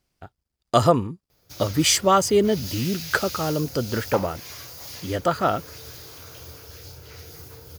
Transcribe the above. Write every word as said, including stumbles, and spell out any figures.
अहम् अविश्वासेन दीर्घकालं तत् दृष्टवान्, यतः